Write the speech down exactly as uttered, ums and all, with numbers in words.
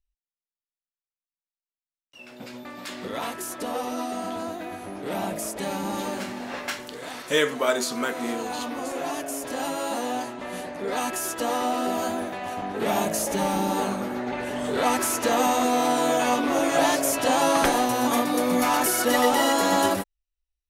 Rockstar, rockstar. Hey everybody, it's Mac Rockstar, rockstar, rockstar, rockstar. I'm a rockstar, I'm a rockstar.